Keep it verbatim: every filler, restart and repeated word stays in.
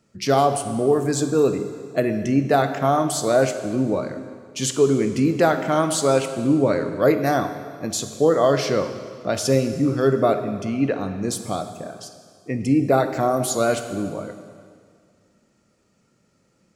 Jobs, more visibility at Indeed.com slash Blue Wire. Just go to Indeed.com slash Blue Wire right now and support our show by saying you heard about Indeed on this podcast. Indeed.com slash Blue Wire.